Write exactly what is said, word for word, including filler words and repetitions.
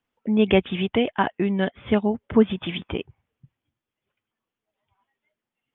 négativité à une séropositivité.